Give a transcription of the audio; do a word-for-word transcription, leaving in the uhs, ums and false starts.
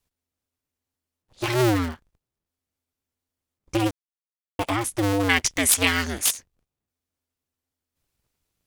Januar. Der erste Monat des Jahres.